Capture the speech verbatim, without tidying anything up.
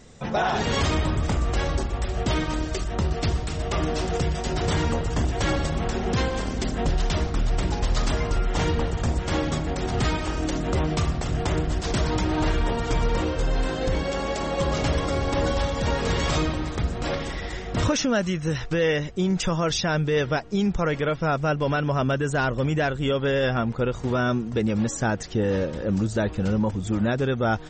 Back. خوش اومدید به این چهارشنبه و این پاراگراف اول با من محمد زرقامی در غیاب همکار خوبم بنیامین صدر که امروز در کنار ما حضور نداره و